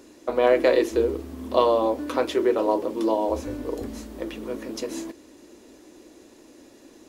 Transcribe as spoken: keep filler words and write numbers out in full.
America is a uh, country with a lot of laws and rules, and people can just